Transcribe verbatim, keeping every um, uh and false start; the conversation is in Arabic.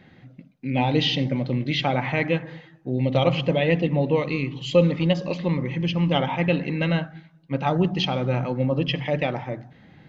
معلش انت ما تمضيش على حاجة وما تعرفش تبعيات الموضوع ايه، خصوصا ان في ناس اصلا ما بيحبش امضي على حاجة لان انا ما اتعودتش على ده او ما مضيتش في حياتي على حاجة.